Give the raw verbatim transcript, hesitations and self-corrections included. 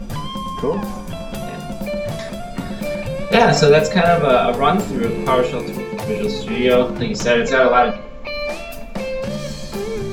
Cool. Yeah, yeah so that's kind of a, a run through of PowerShell Visual Studio. Like you said, it's got a lot of